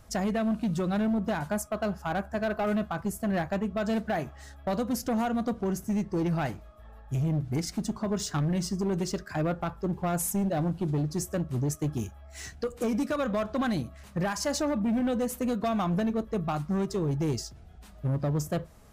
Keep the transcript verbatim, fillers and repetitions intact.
চাহিদা এমনকি যোগানের মধ্যে আকাশ পাতাল ফারাক থাকার কারণে পাকিস্তানের একাধিক বাজারে প্রায় পদপিষ্ট হওয়ার মতো পরিস্থিতি তৈরি হয়। এহেন বেশ কিছু খবর সামনে এসেছিল দেশের খাইবার পাখতুনখোয়া, সিন্ধ এমনকি বেলুচিস্তান প্রদেশ থেকে। তো এই দিকে আবার বর্তমানে রাশিয়া সহ বিভিন্ন দেশ থেকে গম আমদানি করতে বাধ্য হয়েছে ওই দেশ। এমত অবস্থায়